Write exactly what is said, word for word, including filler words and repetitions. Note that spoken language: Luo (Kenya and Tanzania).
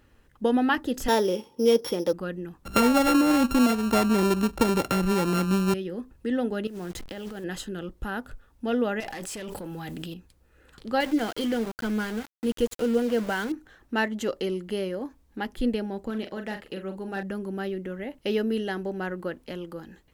Boma ma Kitale nie tiend godno. Alwora moriti mag godno nigi kuonde ariyo mag yueyo miluongo ni Mount Elgon National Park moluore achiel kuom wadgi. Godno iluongo kamano nikech oluonge bang' mar Jo-Elgeyo ma kinde moko ne odak e rogo madongo mayudore e yo milambo mar God Elgon.